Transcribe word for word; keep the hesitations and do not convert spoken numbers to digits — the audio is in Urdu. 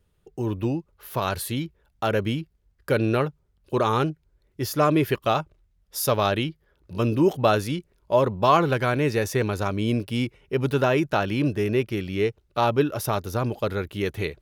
اردو، فارسی، عربی، کنڑ، قرآن، اسلامی فقہ، سواری، بندوق بازی اور باڑ لگانے جیسے مضامین کی ابتدائی تعلیم دینے کے لیے قابل اساتذہ مقرر کیے تھے۔